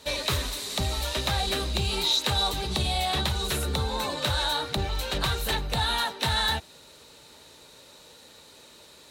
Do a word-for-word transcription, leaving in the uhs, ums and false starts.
Полюби, чтоб не уснула от заката.